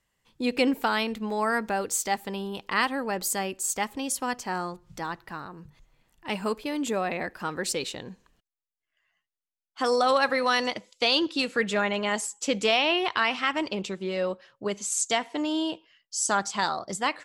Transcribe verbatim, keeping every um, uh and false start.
You can find more about Stephanie at her website, stephanie swatell dot com. I hope you enjoy our conversation. Hello, everyone. Thank you for joining us. Today, I have an interview with Stephanie Swatell. Is that